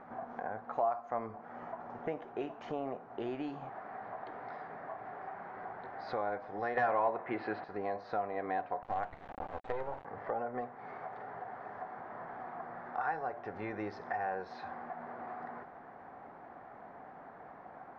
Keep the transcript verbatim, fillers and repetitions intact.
a clock from, I think, eighteen eighty. So I've laid out all the pieces to the Ansonia mantle clock on the table in front of me. I like to view these as